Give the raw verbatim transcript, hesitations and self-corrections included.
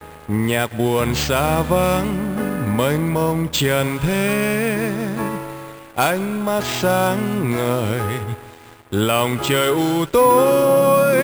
Nhạc buồn xa vắng mênh mông trần thế, ánh mắt sáng ngời lòng trời u tối.